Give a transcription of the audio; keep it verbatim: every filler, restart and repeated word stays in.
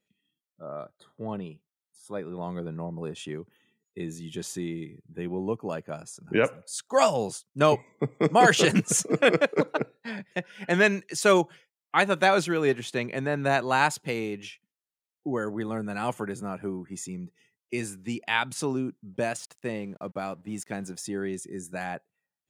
uh, twenty, slightly longer than normal issue, is you just see they will look like us. And yep. Like, Skrulls. Nope. Martians. And then, so I thought that was really interesting. And then that last page where we learn that Alfred is not who he seemed is the absolute best thing about these kinds of series, is that